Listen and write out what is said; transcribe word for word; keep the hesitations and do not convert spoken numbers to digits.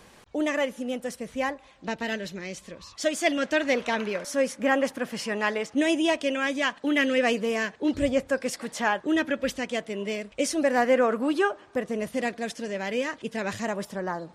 Un agradecimiento especial va para los maestros. Sois el motor del cambio, sois grandes profesionales. No hay día que no haya una nueva idea, un proyecto que escuchar, una propuesta que atender. Es un verdadero orgullo pertenecer al claustro de Barea y trabajar a vuestro lado.